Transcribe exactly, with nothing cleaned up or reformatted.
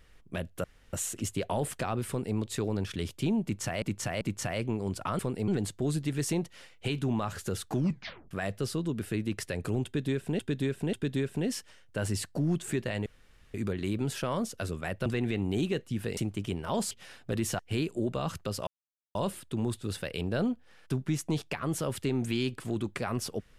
Weil das ist die Aufgabe von Emotionen schlechthin. Die, Zei- die, Zei- die zeigen uns an, von wenn es positive sind, hey, du machst das gut, weiter so, du befriedigst dein Grundbedürfnis, Bedürfnis, Bedürfnis. Das ist gut für deine Überlebenschance, also weiter. Und wenn wir negative sind, die genauso, weil die sagen, hey, Obacht, pass auf, du musst was verändern. Du bist nicht ganz auf dem Weg, wo du ganz